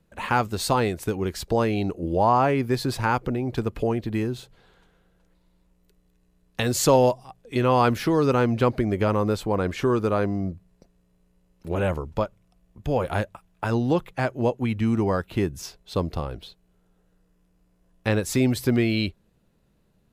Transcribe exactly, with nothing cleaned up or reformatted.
have the science that would explain why this is happening to the point it is. And so, you know, I'm sure that I'm jumping the gun on this one. I'm sure that I'm whatever. But, boy, I, I look at what we do to our kids sometimes. And it seems to me